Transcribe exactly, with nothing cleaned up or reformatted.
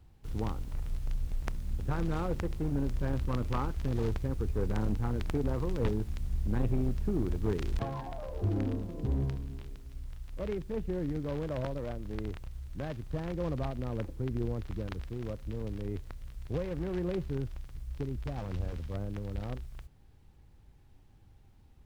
one. The time now is sixteen minutes past one o'clock. Saint Louis temperature downtown at sea level is ninety-two degrees. Eddie Fisher, Hugo Winterhalter, and the Magic Tango. And about now, let's preview once again to see what's new in the way of new releases. Kitty Callan has a brand new one out.